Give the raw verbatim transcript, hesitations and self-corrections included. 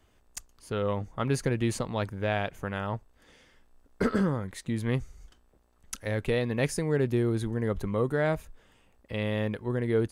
So I'm just going to do something like that for now. Excuse me. Okay, and the next thing we're going to do is we're going to go up to MoGraph, and we're going to go